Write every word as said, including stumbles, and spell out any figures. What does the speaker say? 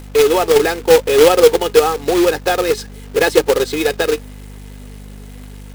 Eduardo Blanco. Eduardo, ¿cómo te va? Muy buenas tardes. Gracias por recibir a Terry.